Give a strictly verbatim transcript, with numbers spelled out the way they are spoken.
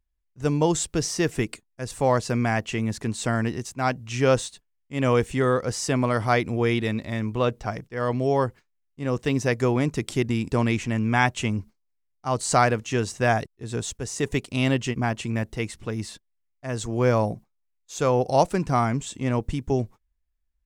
the most specific as far as a matching is concerned. It's not just, you know, if you're a similar height and weight and, and blood type. There are more, you know, things that go into kidney donation and matching outside of just that. There's a specific antigen matching that takes place as well. So oftentimes, you know, people